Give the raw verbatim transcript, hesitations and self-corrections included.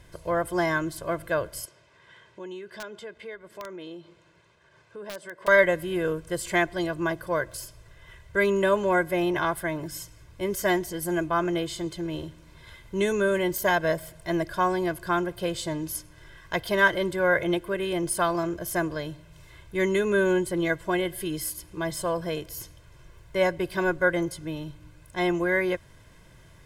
or of lambs or of goats. When you come to appear before me, who has required of you this trampling of my courts? Bring no more vain offerings. Incense is an abomination to me. New moon and Sabbath and the calling of convocations. I cannot endure iniquity and solemn assembly. Your new moons and your appointed feasts my soul hates. They have become a burden to me. I am weary of